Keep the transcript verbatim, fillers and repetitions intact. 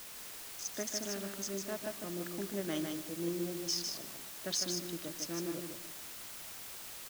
Spesso era rappresentata come il complemento femminile di Sol, personificazione del